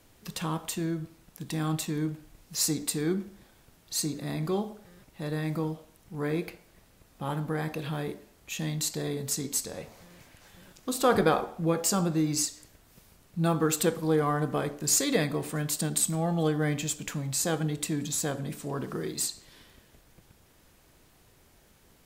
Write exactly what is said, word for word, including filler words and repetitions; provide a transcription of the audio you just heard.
the top tube, the down tube, the seat tube, seat angle, head angle, rake, bottom bracket height, chain stay, and seat stay. Let's talk about what some of these numbers typically are in a bike. The seat angle, for instance, normally ranges between seventy-two to seventy-four degrees.